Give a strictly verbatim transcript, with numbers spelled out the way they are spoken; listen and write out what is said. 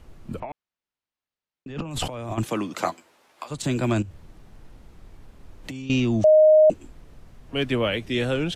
Netundertrøjer og en forlud kam. Og så tænker man, det er jo... Men det var ikke det, jeg havde ønsket.